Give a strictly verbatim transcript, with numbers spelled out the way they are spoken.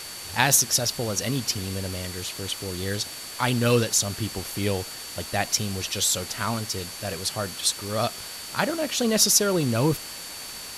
as successful as any team in Amander's first four years. I know that some people feel like that team was just so talented that it was hard to screw up. I don't actually necessarily know if